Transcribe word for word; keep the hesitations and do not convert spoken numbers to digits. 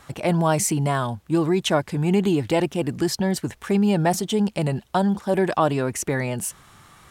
Like N Y C Now, you'll reach our community of dedicated listeners with premium messaging and an uncluttered audio experience.